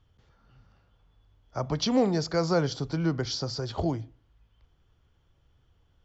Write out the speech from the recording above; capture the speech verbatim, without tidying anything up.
а почему мне сказали что ты любишь сосать хуй